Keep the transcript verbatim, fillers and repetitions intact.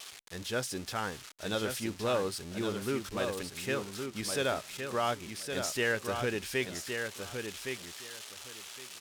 And just in time. Another few blows, and you and Luke might have been killed. You sit up, groggy, and stare at the hooded figure.